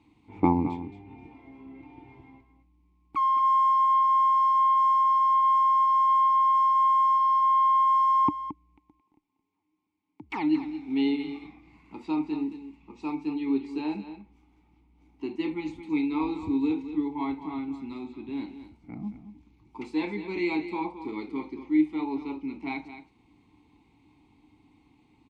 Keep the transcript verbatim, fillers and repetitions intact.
found. Me of something of something you had said. The difference between those who lived through hard times and those who didn't. Because yeah. everybody I talked to, I talked to three fellows up in the tax